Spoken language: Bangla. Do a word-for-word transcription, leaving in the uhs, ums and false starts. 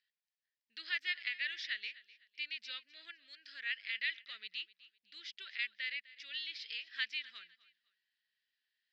দু হাজার এগারো সালে তিনি জগমোহন মুন্ধরার অ্যাডাল্ট কমেডি দুষ্টু অ্যাট দ্য রেট চল্লিশ এ হাজির হন।